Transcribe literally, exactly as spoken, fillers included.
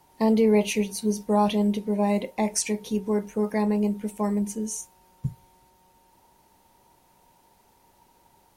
Andy Richards was brought in to provide extra keyboard programming and performances.